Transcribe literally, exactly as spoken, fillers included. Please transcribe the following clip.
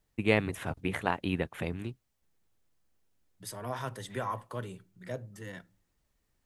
جامد فبيخلع ايدك، فاهمني؟ بصراحة تشبيه عبقري بجد.